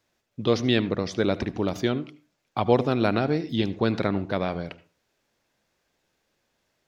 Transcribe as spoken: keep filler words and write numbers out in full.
Dos miembros de la tripulación abordan la nave y encuentran un cadáver.